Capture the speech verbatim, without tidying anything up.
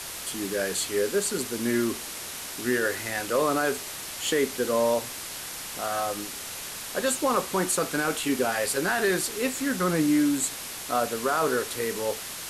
to you guys here. This is the new rear handle, and I've shaped it all. Um, I just want to point something out to you guys, and that is if you're going to use uh, the router table,